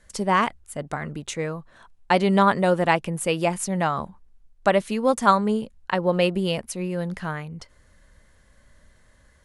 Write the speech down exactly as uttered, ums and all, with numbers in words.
"To that," said Barnaby True, "I do not know that I can say yes or no, but if you will tell me, I will maybe answer you in kind."